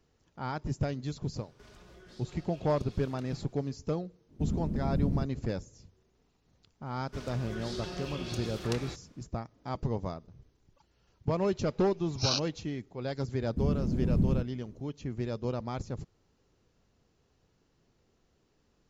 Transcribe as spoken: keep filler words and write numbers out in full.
A ata está em discussão. Os que concordam permaneçam como estão, os contrários manifestem. A ata da reunião da Câmara dos Vereadores está aprovada. Boa noite a todos, boa noite, colegas vereadoras, vereadora Lilian Cucci, vereadora Márcia